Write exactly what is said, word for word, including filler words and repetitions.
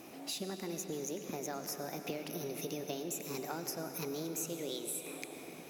Shima Tane's music has also appeared in video games and also anime series.